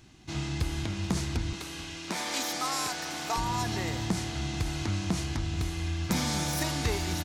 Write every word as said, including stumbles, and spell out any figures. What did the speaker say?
Ich mag Wale. Die finde ich